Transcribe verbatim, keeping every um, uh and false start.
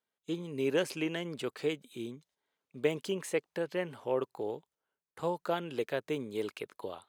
ᱤᱧ ᱱᱤᱨᱟᱹᱥ ᱞᱤᱱᱟᱹᱧ ᱡᱚᱠᱷᱮᱡ ᱤᱧ ᱵᱮᱝᱠᱤᱝ ᱥᱮᱠᱴᱚᱨ ᱨᱮᱱ ᱦᱚᱲ ᱠᱚ ᱴᱷᱚᱠᱼᱟᱱ ᱞᱮᱠᱟᱛᱮᱧ ᱧᱮᱞ ᱠᱮᱫ ᱠᱚᱣᱟ ᱾